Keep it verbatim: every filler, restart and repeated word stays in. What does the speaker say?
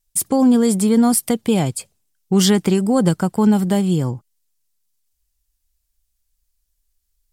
исполнилось девяносто пять, уже три года, как он овдовел.